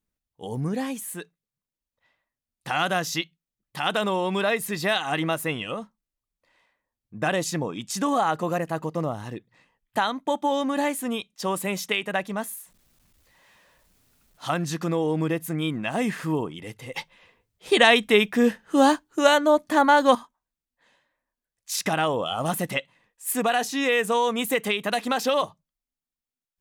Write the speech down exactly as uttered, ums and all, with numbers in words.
オムライス。ただし、ただのオムライスじゃありませんよ。誰しも一度は憧れたことのあるタンポポオムライスに挑戦していただきます。半熟のオムレツにナイフを入れて開いていくふわふわの卵。力を合わせて素晴らしい映像を見せていただきましょう。